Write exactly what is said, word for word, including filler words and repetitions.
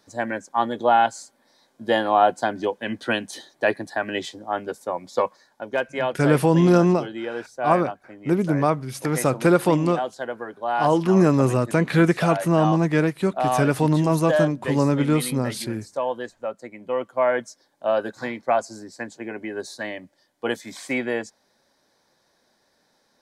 contaminants on the glass, then a lot of times you'll imprint that contamination on the film. So I've got the outside. Telefonun yanına abi ne bileyim abi işte mesela telefonunu aldın yanına zaten kredi kartını almana gerek yok ki telefonundan zaten kullanabiliyorsun her şeyi. The cleaning process is essentially going to be the same. But if you see this